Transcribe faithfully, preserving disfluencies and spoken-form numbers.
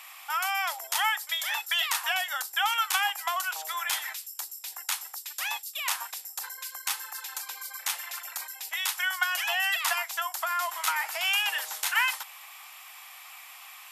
All right, me, you big dagger Dolomite motor scooter. He threw my leg back so far over my head and split.